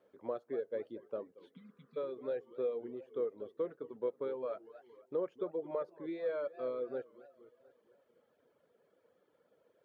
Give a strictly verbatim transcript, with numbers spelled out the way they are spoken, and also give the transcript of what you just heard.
в Москве какие-то там, значит, уничтожено, столько-то БПЛА. Но вот чтобы в Москве, значит,